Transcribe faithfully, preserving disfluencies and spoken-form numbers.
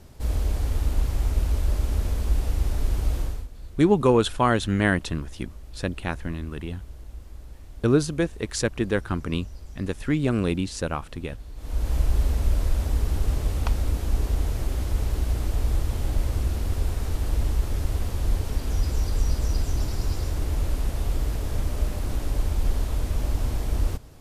"We will go as far as Meryton with you," said Catherine and Lydia. Elizabeth accepted their company, and the three young ladies set off together.